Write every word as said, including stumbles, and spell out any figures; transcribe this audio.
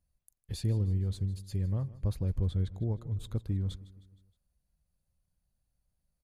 Es ielavījos viņas ciemā, paslēpos aiz koka un skatījos,